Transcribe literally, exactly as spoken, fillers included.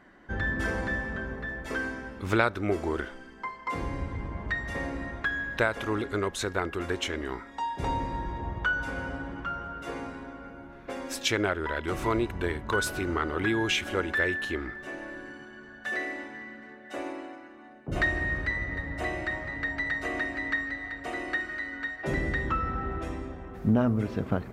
Vlad Mugur. Teatrul în obsedantul deceniu. Scenariu radiofonic de Costin Manoliu și Florica Ichim. N-am vrut să fac